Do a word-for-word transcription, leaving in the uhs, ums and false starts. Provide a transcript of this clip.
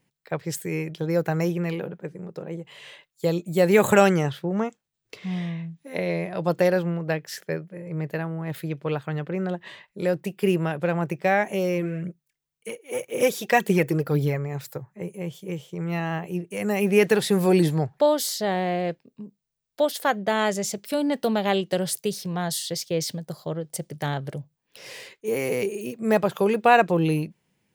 Κάποια στιγμή, δηλαδή όταν έγινε, λέω ρε παιδί μου τώρα, για, για, για δύο χρόνια ας πούμε. Mm. Ε, ο πατέρας μου, εντάξει, η μητέρα μου έφυγε πολλά χρόνια πριν, αλλά λέω τι κρίμα. Πραγματικά ε, ε, ε, έχει κάτι για την οικογένεια αυτό. Ε, έχει, έχει μια, ένα ιδιαίτερο συμβολισμό. Πώς, ε, πώς φαντάζεσαι, ποιο είναι το μεγαλύτερο στοίχημά σου σε σχέση με το χώρο της Επιταύρου? Ε, με απασχολεί πάρα πολύ